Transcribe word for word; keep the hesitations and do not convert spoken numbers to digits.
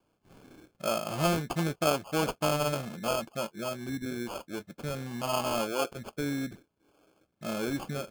Uh, one hundred twenty-five horsepower, nine point one liters with a ten mile weapon speed. Uh, these